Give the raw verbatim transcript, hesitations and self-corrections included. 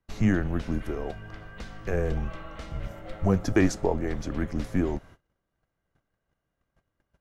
here in Wrigleyville and went to baseball games at Wrigley Field.